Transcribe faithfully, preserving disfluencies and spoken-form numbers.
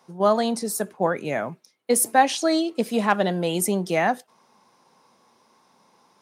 willing to support you, especially if you have an amazing gift.